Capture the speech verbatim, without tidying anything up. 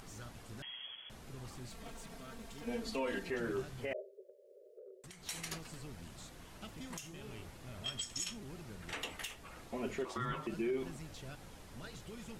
And install your carrier cat. One of the tricks to do